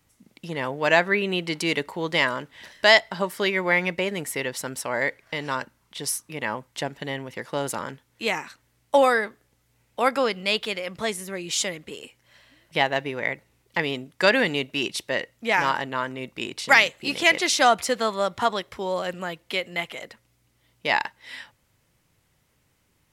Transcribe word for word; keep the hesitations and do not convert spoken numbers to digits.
you know, whatever you need to do to cool down. But hopefully you're wearing a bathing suit of some sort and not just, you know, jumping in with your clothes on. Yeah. Or or going naked in places where you shouldn't be. Yeah, that'd be weird. I mean, go to a nude beach, but yeah. not a non-nude beach. Right. You naked. Can't just show up to the, the public pool and, like, get naked. Yeah.